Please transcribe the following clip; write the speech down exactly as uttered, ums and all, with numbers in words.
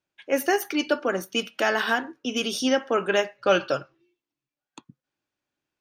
Está escrito por Steve Callaghan y dirigido por Greg Colton.